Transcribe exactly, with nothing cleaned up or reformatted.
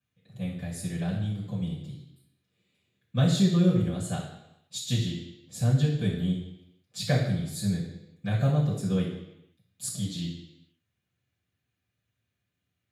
展開するランニングコミュニティ。毎週土曜日の朝しちじさんじゅっぷんに近くに住む仲間と集い、築地